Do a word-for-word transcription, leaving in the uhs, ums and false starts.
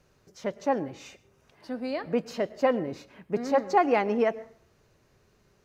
بتشتشلنش. شو هي؟ بتشتشلنش. بتشتشل يعني هي